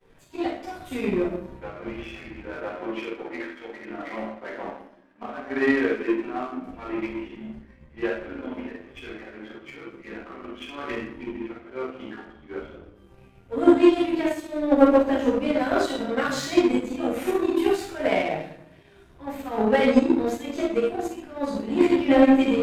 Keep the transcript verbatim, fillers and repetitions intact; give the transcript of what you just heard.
C'est la torture. La police, la police de protection qui l'argent fréquent. Malgré les plans par les victimes, il y a deux noms, il y a la torture et la corruption est une des facteurs qui contribuent à ça. Rubrique éducation, reportage au Bénin sur un marché dédié aux fournitures scolaires. Enfin, au Mali, on s'inquiète des conséquences de l'irrégularité des